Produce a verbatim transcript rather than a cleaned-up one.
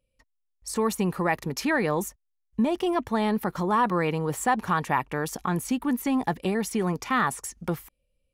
sourcing correct materials, making a plan for collaborating with subcontractors on sequencing of air sealing tasks before